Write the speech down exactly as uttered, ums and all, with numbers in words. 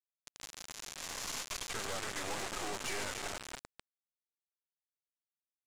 Turned out to be one cool jet.